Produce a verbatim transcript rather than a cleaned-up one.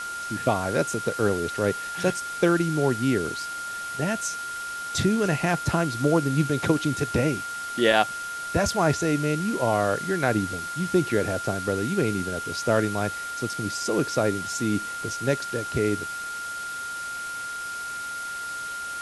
sixty-five. That's at the earliest, right? So that's thirty more years. That's two and a half times more than you've been coaching today. Yeah. That's why I say, man, you are, you're not even, you think you're at halftime, brother. You ain't even at the starting line. So it's going to be so exciting to see this next decade